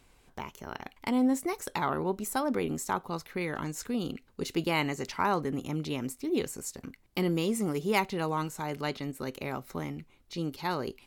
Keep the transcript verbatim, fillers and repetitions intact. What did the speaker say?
Bakula. And in this next hour, we'll be celebrating Stockwell's career on screen, which began as a child in the M G M studio system. And amazingly, he acted alongside legends like Errol Flynn, Gene Kelly,